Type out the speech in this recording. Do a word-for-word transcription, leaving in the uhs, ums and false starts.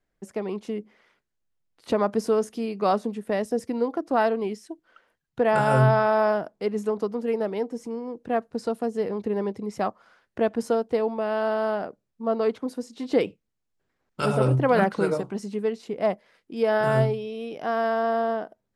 basicamente chamar pessoas que gostam de festas, que nunca atuaram nisso, pra... Ah, eles dão todo um treinamento, assim, pra pessoa fazer, um treinamento inicial, pra pessoa ter uma, uma noite como se fosse D J. Mas não pra ah, ah, trabalhar que com isso, é legal. pra se divertir. É. E Ah, aí, a...